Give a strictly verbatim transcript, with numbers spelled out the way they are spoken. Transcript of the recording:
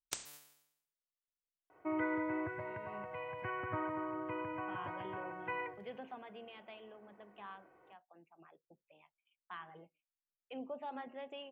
पागल लोग हैं, मुझे तो समझ ही नहीं आता इन लोग मतलब क्या क्या कौन सा माल फूकते हैं यार। पागल है। इनको समझना चाहिए